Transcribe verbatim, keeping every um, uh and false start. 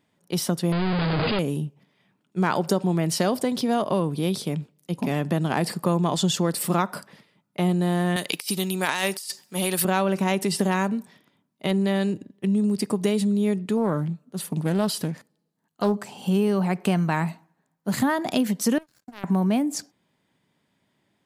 is dat weer helemaal oké. Okay. Maar op dat moment zelf denk je wel, oh jeetje, ik uh, ben eruit gekomen als een soort wrak. En uh, ik zie er niet meer uit. Mijn hele vrouwelijkheid is eraan. En uh, nu moet ik op deze manier door. Dat vond ik wel lastig. Ook heel herkenbaar. We gaan even terug naar het moment